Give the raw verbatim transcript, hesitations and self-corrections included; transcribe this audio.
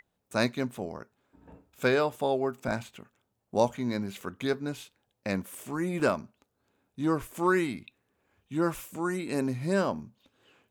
Thank Him for it. Fail forward faster, walking in His forgiveness and freedom. You're free. You're free in Him.